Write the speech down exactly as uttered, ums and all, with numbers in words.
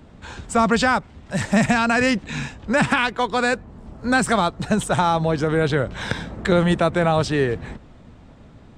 さあプレッシャー穴でなあここでナイスカバーさあもう一度ブラッシュ組み立て直し